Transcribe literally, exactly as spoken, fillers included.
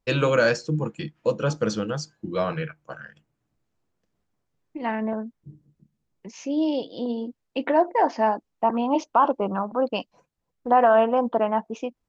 Él logra esto porque otras personas jugaban era para él. Claro, sí, y, y creo que, o sea, también es parte, ¿no? Porque, claro, él entrena físico,